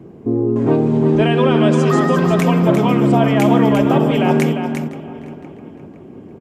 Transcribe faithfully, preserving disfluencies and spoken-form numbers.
tere tulemast siis Sport kolm korda kolm sarja Võrumaa etapile.